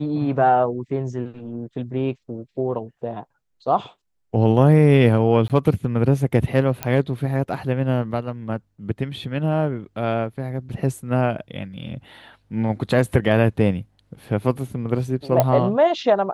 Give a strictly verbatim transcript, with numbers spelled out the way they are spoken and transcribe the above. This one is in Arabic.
اي بقى وتنزل في البريك وكورة وبتاع، صح؟ والله هو فترة المدرسة كانت حلوة في حاجات، وفي حاجات أحلى منها بعد ما بتمشي منها، بيبقى في حاجات بتحس إنها يعني ما كنتش عايز ترجع لها تاني. في فترة المدرسة دي ما- بصراحة. ماشي، انا